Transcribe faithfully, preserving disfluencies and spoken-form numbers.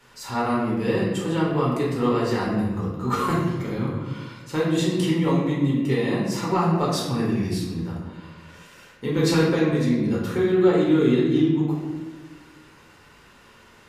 사람 입에 초장과 함께 들어가지 않는 것, 그거 아닐까요? 사연 주신 김영빈님께 사과 한 박스 보내드리겠습니다. 임백천의 백뮤직입니다. 토요일과 일요일 일부